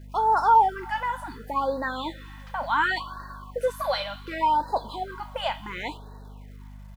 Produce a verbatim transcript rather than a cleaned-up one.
เออเออมันก็น่าสนใจนะแต่ว่ามันจะสวยเหรอแกผมพ่อมันก็เปียกนะ